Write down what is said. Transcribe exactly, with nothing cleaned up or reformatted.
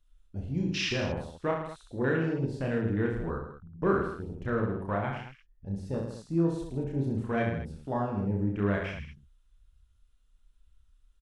A huge shell struck squarely in the center of the earthwork, burst with a terrible crash, and sent steel splinters and fragments flying in every direction.